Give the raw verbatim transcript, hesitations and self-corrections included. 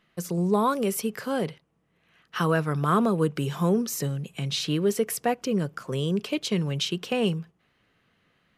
as long as he could. However, Mama would be home soon, and she was expecting a clean kitchen when she came.